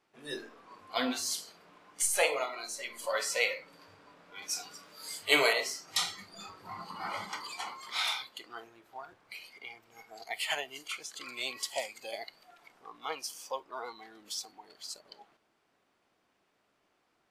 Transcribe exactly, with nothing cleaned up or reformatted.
I'm just saying what I'm going to say before I say it. Makes sense. Anyways, getting ready to leave work, and uh, I got an interesting name tag there. Um, mine's floating around my room somewhere, so